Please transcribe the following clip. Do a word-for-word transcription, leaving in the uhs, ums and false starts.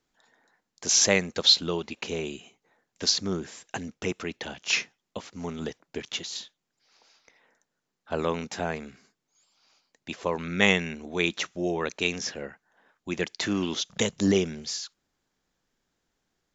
The scent of slow decay, the smooth and papery touch of moonlit birches. A long time before men wage war against her with their tools' dead limbs